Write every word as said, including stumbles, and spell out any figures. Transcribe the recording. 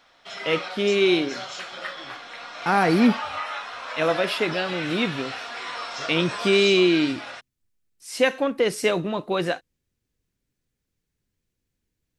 é que aí ela vai chegar no nível em que se acontecer alguma coisa